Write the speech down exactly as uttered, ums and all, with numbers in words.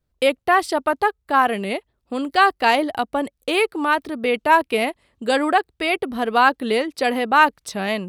एकटा शपथक कारणेँ हुनका काल्हि अपन एकमात्र बेटाकेँ गरुड़क पेट भरबाक लेल चढ़यबाक छनि।